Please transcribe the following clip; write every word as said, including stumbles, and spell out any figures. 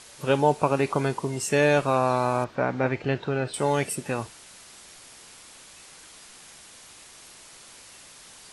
vraiment parler comme un commissaire, à, avec l'intonation, et cetera.